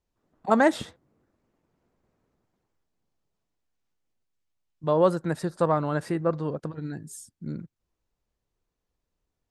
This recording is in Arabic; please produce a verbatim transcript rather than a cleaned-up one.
اه ماشي. بوظت نفسيته طبعا، ونفسية برضو يعتبر الناس. مم.